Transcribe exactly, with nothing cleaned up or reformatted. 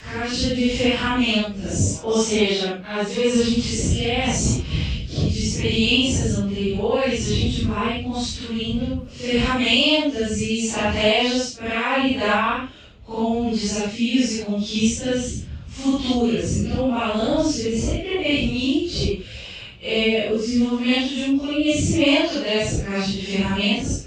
caixa de ferramentas. Ou seja, às vezes a gente esquece que de experiências anteriores a gente vai construindo ferramentas e estratégias para lidar com desafios e conquistas futuras. Então o balanço ele sempre permite é, o desenvolvimento de um conhecimento dessa caixa de ferramentas